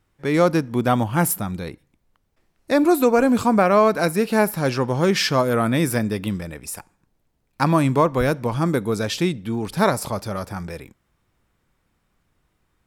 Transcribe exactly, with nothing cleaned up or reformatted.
به یادت بودم و هستم دایی. امروز دوباره میخوام برات از یکی از تجربه های شاعرانه زندگیم بنویسم. اما این بار باید با هم به گذشته دورتر از خاطراتم بریم.